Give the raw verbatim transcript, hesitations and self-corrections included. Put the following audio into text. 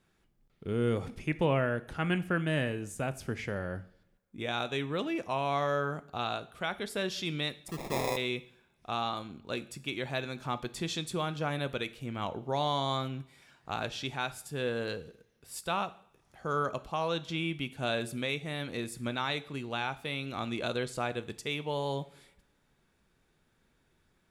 Ooh, people are coming for Miz, that's for sure. Yeah, they really are. Uh, Cracker says she meant to say, um, like, to get your head in the competition to Ongina, but it came out wrong. Uh, she has to stop her apology because Mayhem is maniacally laughing on the other side of the table.